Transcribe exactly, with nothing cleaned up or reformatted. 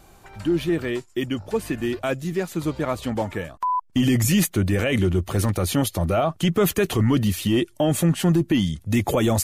de gérer et de procéder à diverses opérations bancaires. Il existe des règles de présentation standards qui peuvent être modifiées en fonction des pays, des croyances